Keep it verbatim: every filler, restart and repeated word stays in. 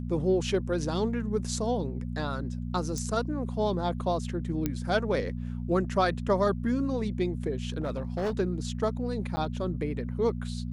The whole ship resounded with song, and, as a sudden calm had caused her to lose headway, one tried to harpoon the leaping fish, another halted and struggled and catch on baited hooks.